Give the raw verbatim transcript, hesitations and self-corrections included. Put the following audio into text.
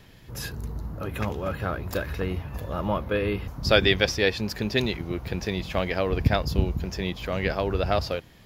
We can't work out exactly what that might be. So the investigations continue. We'll continue to try and get hold of the council, we'll continue to try and get hold of the household.